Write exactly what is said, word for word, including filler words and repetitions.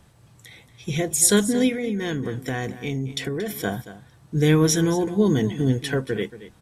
He had suddenly remembered that in Taritha there was an old woman who interpreted.